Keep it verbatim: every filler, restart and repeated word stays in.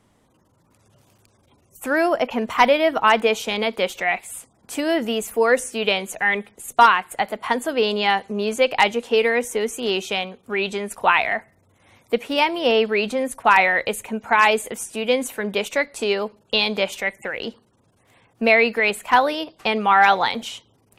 Through a competitive audition at districts, two of these four students earned spots at the Pennsylvania Music Educator Association Regions Choir. The P M E A Regions Choir is comprised of students from District two and District three. Mary Grace Kelly and Mara Lynch.